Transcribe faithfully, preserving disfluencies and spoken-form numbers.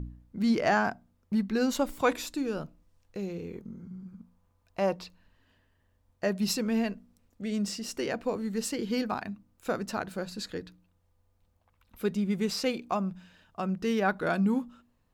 vi er, vi er blevet så frygtstyret, øh, at, at vi simpelthen vi insisterer på, at vi vil se hele vejen, før vi tager det første skridt. Fordi vi vil se, om, om det, jeg gør nu,